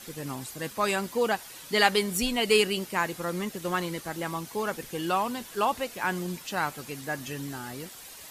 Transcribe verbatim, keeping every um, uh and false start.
siete nostre. E poi ancora della benzina e dei rincari, probabilmente domani ne parliamo ancora, perché l'O P E C ha annunciato che da gennaio